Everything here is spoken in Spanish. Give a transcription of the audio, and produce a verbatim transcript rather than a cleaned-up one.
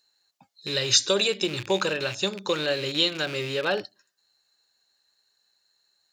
La historia tiene poca relación con la leyenda medieval